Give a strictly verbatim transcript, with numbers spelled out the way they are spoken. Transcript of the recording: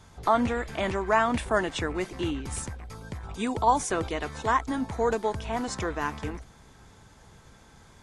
under and around furniture with ease. You also get a Platinum portable canister vacuum